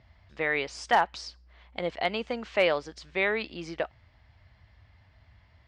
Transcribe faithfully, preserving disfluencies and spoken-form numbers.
various steps, and if anything fails, it's very easy to